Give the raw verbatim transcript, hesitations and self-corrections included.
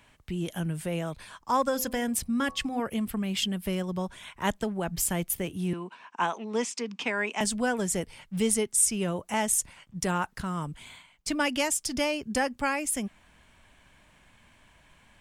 be unveiled. All those events, much more information available at the websites that you uh, listed, Carrie, as well as at visit cos dot com. To my guest today, Doug Price. And